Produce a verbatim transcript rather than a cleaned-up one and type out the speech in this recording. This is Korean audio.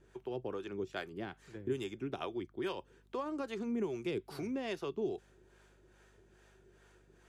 도가 벌어지는 것이 아니냐 네. 이런 얘기들 나오고 있고요. 또 한 가지 흥미로운 게 국내에서도